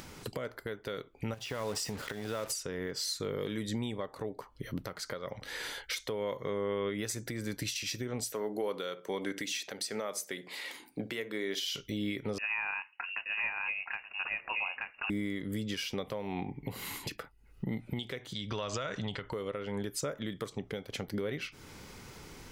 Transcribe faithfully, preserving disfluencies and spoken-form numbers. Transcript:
Наступает какое-то начало синхронизации с людьми вокруг, я бы так сказал, что э, если ты с две тысячи четырнадцатого года по две тысячи семнадцатый бегаешь и и видишь на том, типа, никакие глаза и никакое выражение лица, люди просто не понимают, о чем ты говоришь.